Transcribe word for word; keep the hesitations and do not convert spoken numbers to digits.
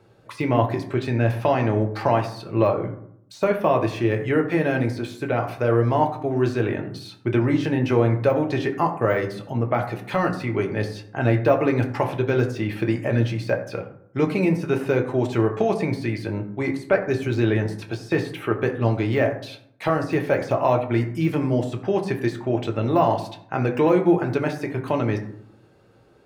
Equity markets put in their final price low. So far this year, European earnings have stood out for their remarkable resilience, with the region enjoying double-digit upgrades on the back of currency weakness and a doubling of profitability for the energy sector. Looking into the third quarter reporting season, we expect this resilience to persist for a bit longer yet. Currency effects are arguably even more supportive this quarter than last, and the global and domestic economies